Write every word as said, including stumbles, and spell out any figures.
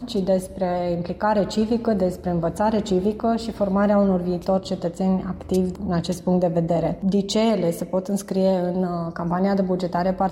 ci despre implicare civică, despre învățare civică și formarea unor viitori cetățeni activi în acest punct de vedere. Liceele se pot înscrie în campania de bugetare